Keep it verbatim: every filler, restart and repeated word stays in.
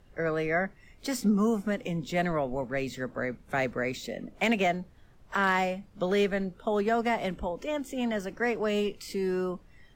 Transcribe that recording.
earlier, just movement in general will raise your vibration. And again, I believe in pole yoga and pole dancing as a great way to